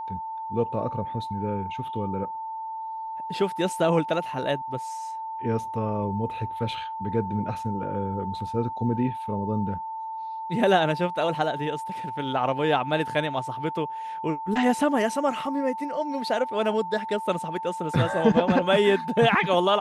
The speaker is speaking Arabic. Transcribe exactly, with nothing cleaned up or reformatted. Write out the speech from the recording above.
اللي هو بتاع اكرم حسني ده، شفته ولا لا؟ شفت يا اسطى اول ثلاث حلقات بس. يا اسطى مضحك فشخ بجد، من احسن آه، مسلسلات الكوميدي في رمضان ده. يا لا انا شفت اول حلقه دي يا اسطى، كان في العربيه عمال يتخانق مع صاحبته ويقول لا يا سما يا سما ارحمي ميتين امي مش عارف إيه، وانا موت ضحك يا اسطى، انا صاحبتي اصلا اسمها سما فاهم، انا ميت ضحك والله